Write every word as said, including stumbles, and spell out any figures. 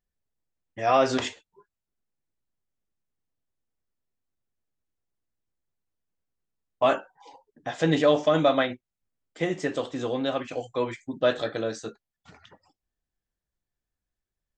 Ja, also ich, vor- ja, finde ich auch, vor allem bei meinen Kills jetzt auch diese Runde, habe ich auch, glaube ich, gut Beitrag geleistet.